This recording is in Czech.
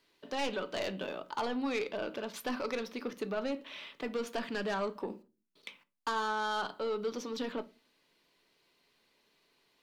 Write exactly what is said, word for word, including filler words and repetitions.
to je jedno, to je jedno, jo. Ale můj teda vztah, o kterém se teď chci bavit, tak byl vztah na dálku. A byl to samozřejmě chlap